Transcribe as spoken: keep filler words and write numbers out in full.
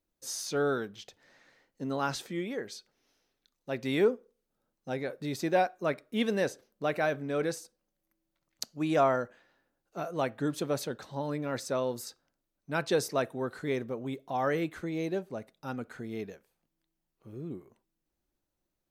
surged in the last few years. Like, do you? Like, uh, do you see that? Like, even this, like I've noticed, we are, uh, like groups of us are calling ourselves, not just like we're creative, but we are a creative. Like, I'm a creative. Ooh.